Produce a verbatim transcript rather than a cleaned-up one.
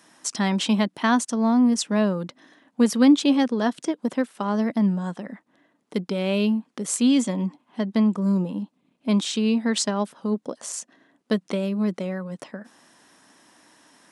last time she had passed along this road was when she had left it with her father and mother. The day, the season, had been gloomy, and she herself hopeless, but they were there with her.